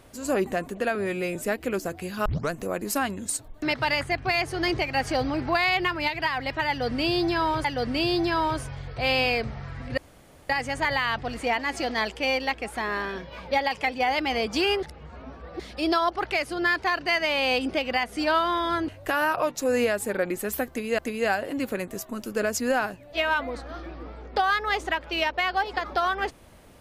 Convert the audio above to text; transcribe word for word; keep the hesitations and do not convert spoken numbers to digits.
sus habitantes de la violencia que los ha quejado durante varios años. Me parece pues una integración muy buena, muy agradable para los niños, para los niños, eh, gracias a la Policía Nacional que es la que está, y a la Alcaldía de Medellín. Y no, porque es una tarde de integración. Cada ocho días se realiza esta actividad, actividad en diferentes puntos de la ciudad. Llevamos toda nuestra actividad pedagógica, todo nuestro